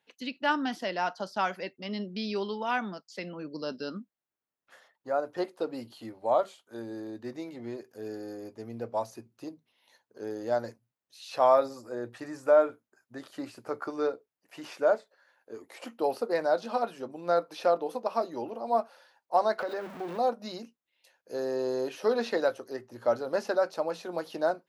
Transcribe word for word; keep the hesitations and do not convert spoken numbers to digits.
Elektrikten mesela tasarruf etmenin bir yolu var mı senin uyguladığın? Yani, pek tabii ki var. Eee, dediğin gibi, eee, demin de bahsettiğin, eee, yani, şarj, eee, prizlerdeki, işte, takılı fişler, eee, küçük de olsa bir enerji harcıyor. Bunlar dışarıda olsa daha iyi olur ama ana kalem bunlar değil. Eee, şöyle şeyler çok elektrik harcar. Mesela çamaşır makinen